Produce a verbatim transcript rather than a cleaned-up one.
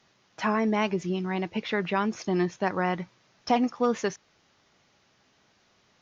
Time magazine ran a picture of John Stennis that read, "Ten closest